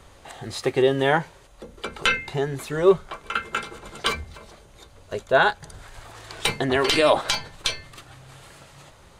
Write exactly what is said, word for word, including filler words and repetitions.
and stick it in there. Put the pin through like that, and there we go.